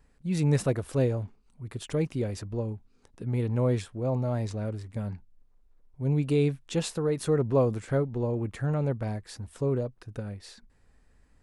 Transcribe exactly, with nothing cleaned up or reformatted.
Using this like a flail, we could strike the ice a blow that made a noise well nigh as loud as a gun. When we gave just the right sort of blow, the trout below would turn on their backs and float up to the ice.